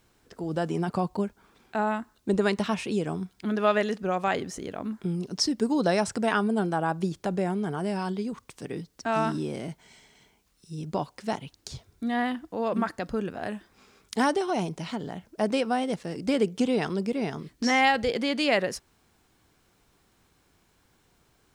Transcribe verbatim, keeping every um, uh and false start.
goda dina kakor. Ja. Men det var inte hasch i dem. Men det var väldigt bra vibes i dem. Mm, supergoda. Jag ska börja använda de där vita bönorna. Det har jag aldrig gjort förut ja. i, i bakverk. Nej, och mackapulver. Ja, det har jag inte heller. Det, vad är det för? Det är det grön och grönt. Nej, det, det är det.